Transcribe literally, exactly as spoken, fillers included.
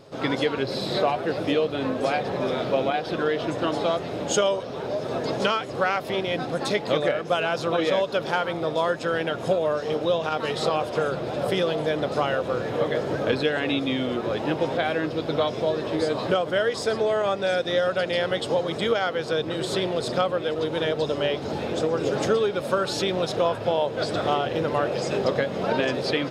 Going to give it a softer feel than last, the last iteration of Chrome Soft? So, not graphene in particular, okay. but as a result oh, yeah. of having the larger inner core, it will have a softer feeling than the prior version. Okay. Is there any new like dimple patterns with the golf ball that you guys? No, very similar on the, the aerodynamics. What we do have is a new seamless cover that we've been able to make. So we're truly the first seamless golf ball uh, in the market. Okay. And then same